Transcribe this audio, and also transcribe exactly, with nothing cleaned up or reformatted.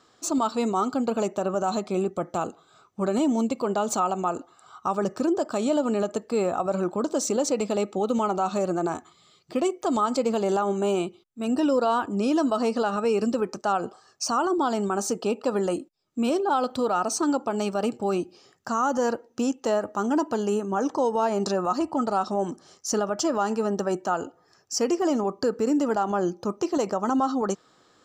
இலவசமாகவே மாங்கன்றுகளை தருவதாக கேள்விப்பட்டாள். உடனே முந்திக் கொண்டாள் சாலம்மாள். அவளுக்கு இருந்த கையளவு நிலத்துக்கு அவர்கள் கொடுத்த சில செடிகளே போதுமானதாக இருந்தன. கிடைத்த மாஞ்செடிகள் எல்லாமுமே மெங்களூரா நீலம் வகைகளாகவே இருந்து விட்டதால் சாலம்மாளின் மனசு கேட்கவில்லை. மேல் ஆலத்தூர் அரசாங்க பண்ணை வரை போய் காதர், பீத்தர், பங்கனப்பள்ளி, மல்கோவா என்று வகை கொன்றாகவும் சிலவற்றை வாங்கி வந்து வைத்தாள். செடிகளின் ஒட்டு பிரிந்து விடாமல் தொட்டிகளை கவனமாக உடை